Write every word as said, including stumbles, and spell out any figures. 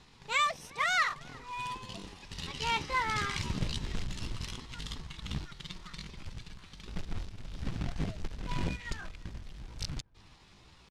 Now stop! I can't stop!